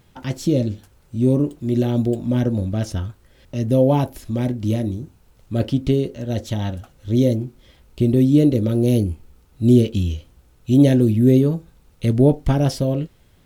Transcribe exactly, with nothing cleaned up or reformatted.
achiel yor milambo mar Mombasa e dho wath mar Diani makite rachar rieny kendo yiende mang'eny nie iye. Inyalo yueyo e bwo parasol